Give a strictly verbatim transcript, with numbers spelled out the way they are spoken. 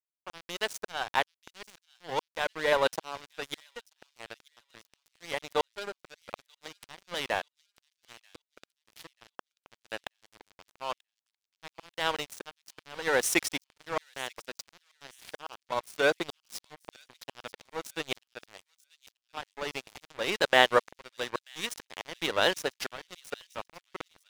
Prime Minister actually before Gabriella Thomas for years, and he got rid of the gang leader. Now when he started earlier, a sixty-year-old man was a shark while surfing on the small town of Elliston yesterday. Despite bleeding heavily, the man reportedly refused an ambulance and drove himself to hospital.